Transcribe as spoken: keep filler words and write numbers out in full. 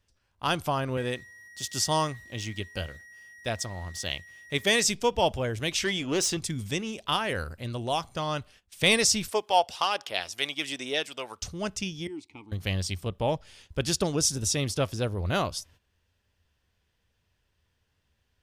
I'm fine with it, just as long as you get better. That's all I'm saying. Hey, fantasy football players, make sure you listen to Vinny Iyer in the Locked On Fantasy Football Podcast. Vinny gives you the edge with over twenty years covering fantasy football, but just don't listen to the same stuff as everyone else.